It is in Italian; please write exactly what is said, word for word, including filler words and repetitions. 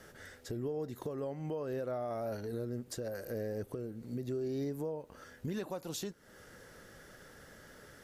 Cioè, l'uovo di Colombo era, era cioè, eh, quel medioevo millequattrocento.